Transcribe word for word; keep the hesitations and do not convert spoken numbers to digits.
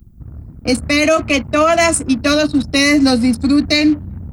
Espero que todas y todos ustedes los disfruten